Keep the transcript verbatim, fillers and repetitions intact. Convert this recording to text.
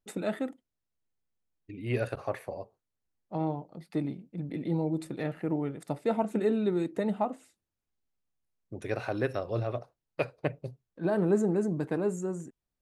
في الاخر. الاي اخر حرف، اه. اه قلت لي الاي موجود في الاخر و... طب في حرف ال التاني حرف. انت كده حليتها، قولها بقى. لا انا لازم لازم بتلذذ